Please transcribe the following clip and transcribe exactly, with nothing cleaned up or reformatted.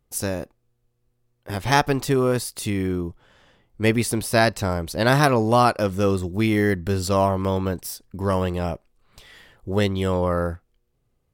that have happened to us to maybe some sad times. And I had a lot of those weird, bizarre moments growing up when you're